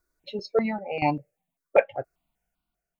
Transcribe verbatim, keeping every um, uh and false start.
Reaches for your hand, but touches